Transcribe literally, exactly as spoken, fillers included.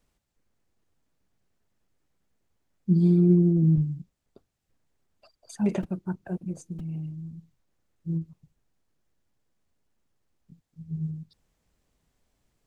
うーん。すごい高かったですね。うん。うん。